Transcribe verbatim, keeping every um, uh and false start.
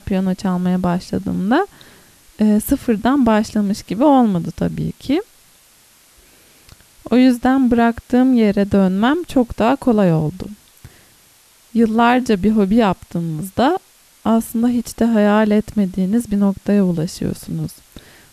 piyano çalmaya başladığımda e, sıfırdan başlamış gibi olmadı tabii ki. O yüzden bıraktığım yere dönmem çok daha kolay oldu. Yıllarca bir hobi yaptığınızda aslında hiç de hayal etmediğiniz bir noktaya ulaşıyorsunuz.